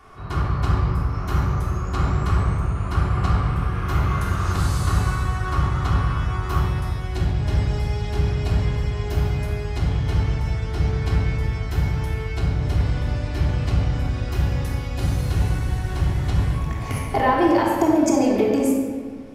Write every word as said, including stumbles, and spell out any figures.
Ravi అస్తమించని British